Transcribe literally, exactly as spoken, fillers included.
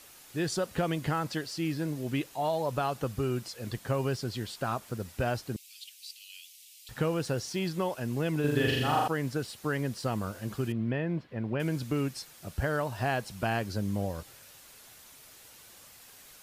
This upcoming concert season will be all about the boots, and Tecovas is your stop for the best in Tecovas has seasonal and limited edition offerings this spring and summer, including men's and women's boots, apparel, hats, bags, and more.